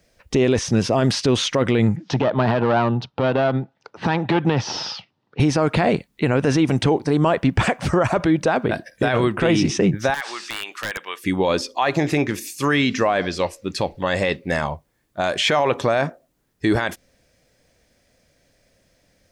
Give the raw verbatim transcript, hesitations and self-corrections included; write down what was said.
dear listeners, I'm still struggling to get my head around. But um, thank goodness he's okay. You know, there's even talk that he might be back for Abu Dhabi. That, that would crazy be, scenes. That would be incredible if he was. I can think of three drivers off the top of my head now. Uh, Charles Leclerc, who had